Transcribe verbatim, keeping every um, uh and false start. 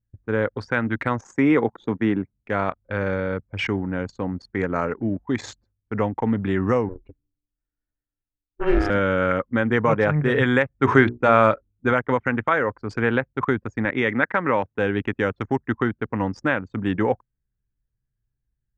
Och sen du kan se också vilka eh, personer som spelar oschysst. För de kommer bli rogue. Uh, men det är bara det att det är lätt att skjuta. Det verkar vara friendly fire också. Så det är lätt att skjuta sina egna kamrater. Vilket gör att så fort du skjuter på någon snäll så blir du också